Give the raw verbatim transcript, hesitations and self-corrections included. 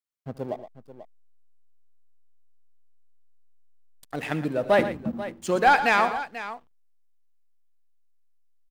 Alhamdulillah. So that now